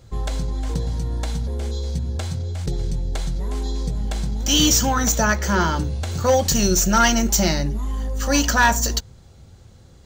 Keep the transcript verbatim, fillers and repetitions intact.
These horns dot com, Pro Tools nine and ten, free class tutorial.